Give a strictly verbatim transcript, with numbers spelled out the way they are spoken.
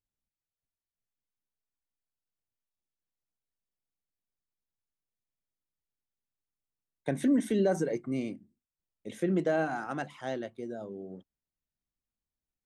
كان فيلم الفيل الازرق اتنين. الفيلم ده عمل حالة كده و...